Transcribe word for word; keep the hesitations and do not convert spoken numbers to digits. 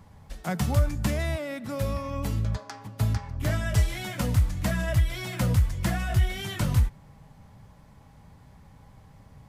Contigo, querido, querido, querido.